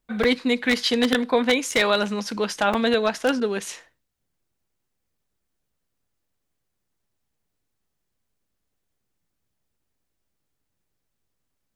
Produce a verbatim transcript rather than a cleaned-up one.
Britney e Christina já me convenceu. Elas não se gostavam, mas eu gosto das duas.